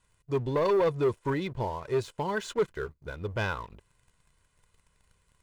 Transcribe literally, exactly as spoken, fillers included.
The blow of the free paw is far swifter than the bound.